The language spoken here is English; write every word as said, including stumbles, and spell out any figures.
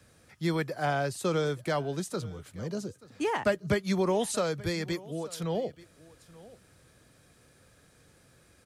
you would uh, sort of go, well, this doesn't work for me, does it? Yeah. But but you would also be a bit warts and all.